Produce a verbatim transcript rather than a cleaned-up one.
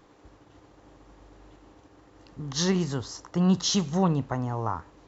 джизус ты ничего не поняла